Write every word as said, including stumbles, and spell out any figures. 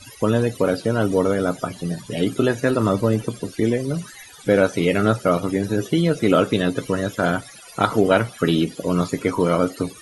ponle decoración al borde de la página. Y ahí tú le hacías lo más bonito posible, ¿no? Pero así eran unos trabajos bien sencillos y luego al final te ponías a, a jugar Free o no sé qué jugabas tú.